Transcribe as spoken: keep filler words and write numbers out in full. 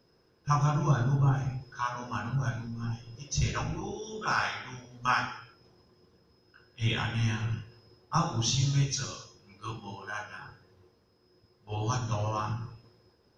Thao dua lu bai, kalau mana dua lu bai, itu dong lu bai lu bai. Eh aneh, aku sih macam enggak boleh dah, boleh doang.